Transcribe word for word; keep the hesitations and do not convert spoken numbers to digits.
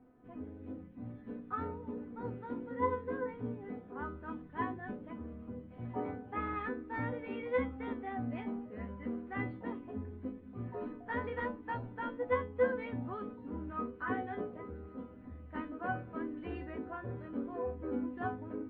braucht doch keiner Sex. Wer hört es gleich verhext? Wozu noch einen Sex? Kein Wort von Liebe kommt drin vor, doch